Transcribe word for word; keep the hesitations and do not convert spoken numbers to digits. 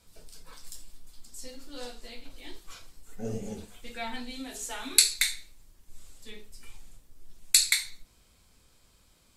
Tilbyder dæk igen. Det gør han lige med det samme. Dygtig.